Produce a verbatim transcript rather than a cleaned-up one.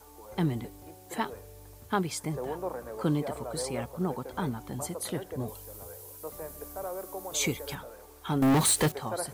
En minut, fem. Han visste inte, kunde inte fokusera på något annat än sitt slutmål. Kyrkan. Han måste ta sig